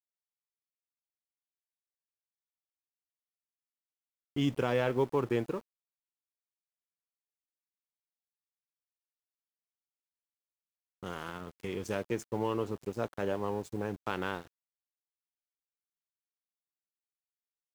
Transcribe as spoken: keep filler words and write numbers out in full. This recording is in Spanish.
¿Y trae algo por dentro? Ah, ok, o sea que es como nosotros acá llamamos una empanada.